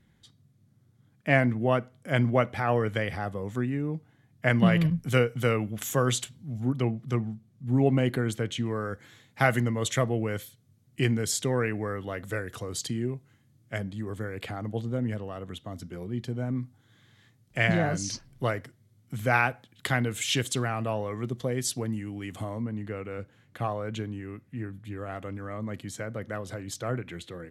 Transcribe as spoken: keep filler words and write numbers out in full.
and what and what power they have over you. And like mm-hmm. the the first the the rule makers that you were having the most trouble with in this story were like very close to you, and you were very accountable to them. You had a lot of responsibility to them. And yes. like that kind of shifts around all over the place when you leave home and you go to college and you you're you're out on your own, like you said. Like that was how you started your story.